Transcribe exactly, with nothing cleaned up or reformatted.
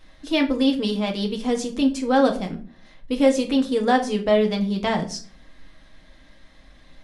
You can't believe me, Hetty, because you think too well of him, because you think he loves you better than he does.